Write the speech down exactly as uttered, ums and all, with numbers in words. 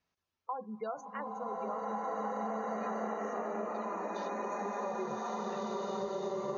آدیداس از ضایعات